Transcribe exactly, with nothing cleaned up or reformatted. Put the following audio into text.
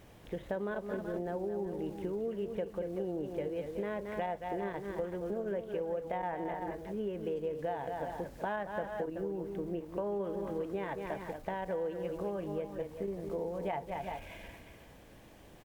что сама пойду на улицу, улица Корминича, весна красна, сколыхнулась вода на три берега, как у Спаса поют, у Миколы звонят, как у старого Егорья сын говорят.